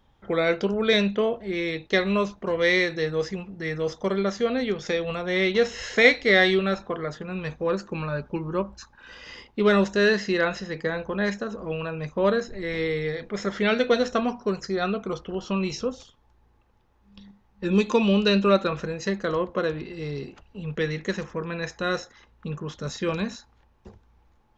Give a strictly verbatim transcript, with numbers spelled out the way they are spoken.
El turbulento, eh, Kern nos provee de dos, de dos correlaciones. Yo usé una de ellas. Sé que hay unas correlaciones mejores como la de Kulbrooks. Y bueno, ustedes dirán si se quedan con estas o unas mejores. Eh, pues al final de cuentas estamos considerando que los tubos son lisos. Es muy común dentro de la transferencia de calor para eh, impedir que se formen estas incrustaciones.